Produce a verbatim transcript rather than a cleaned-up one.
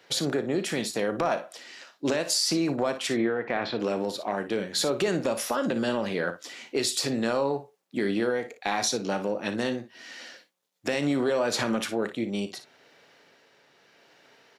some good nutrients there, but let's see what your uric acid levels are doing. So again, the fundamental here is to know your uric acid level, and then, then you realize how much work you need to